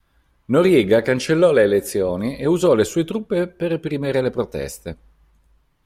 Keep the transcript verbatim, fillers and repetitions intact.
Noriega cancellò le elezioni e usò le sue truppe per reprimere le proteste.